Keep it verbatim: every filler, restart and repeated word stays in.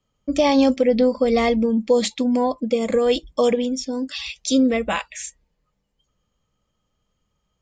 ¿Qué año produjo el álbum póstumo de Roy Orbison, Kimmerbacks?